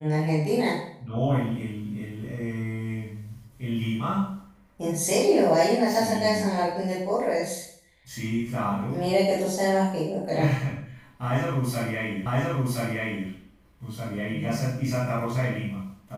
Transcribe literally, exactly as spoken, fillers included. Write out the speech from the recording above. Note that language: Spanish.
¿En Argentina? No, el, el, el, eh, en Lima. ¿En serio? Hay una casa acá de San Sí, Martín de Porres. sí, claro. Mira que tú sabes más que yo, creo. A eso me gustaría ir, a eso me gustaría ir. Me gustaría ir a Sa- y Santa Rosa de Lima.